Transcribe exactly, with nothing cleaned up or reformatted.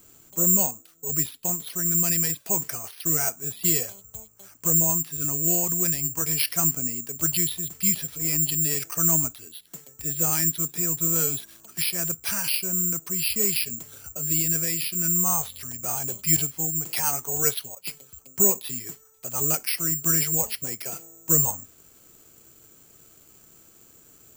Bremont will be sponsoring the Money Maze podcast throughout this year. Bremont is an award-winning British company that produces beautifully engineered chronometers designed to appeal to those who share the passion and appreciation of the innovation and mastery behind a beautiful mechanical wristwatch, brought to you by the luxury British watchmaker Bremont.